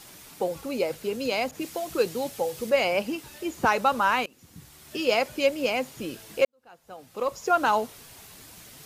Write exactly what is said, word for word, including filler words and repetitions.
ponto i f m s ponto edu ponto b r e saiba mais. I F M S, Educação Profissional.